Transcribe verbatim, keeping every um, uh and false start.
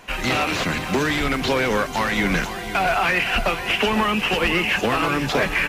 Yeah, I'm sorry. Were you an employee or are you now? Uh, I, a former employee. Former um, employee.